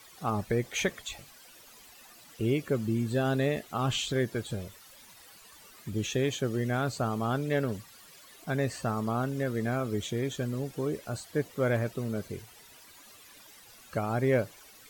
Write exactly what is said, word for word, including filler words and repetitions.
આપેક્ષિક છે, એકબીજાને આશ્રિત છે. વિશેષ વિના સામાન્યનું અને સામાન્ય વિના વિશેષનું કોઈ અસ્તિત્વ રહેતું નથી. કાર્ય